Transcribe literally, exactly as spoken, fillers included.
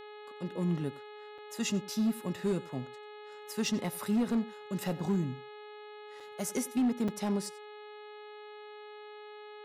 und Unglück, zwischen Tief und Höhepunkt, zwischen Erfrieren und Verbrühen. Es ist wie mit dem Thermostat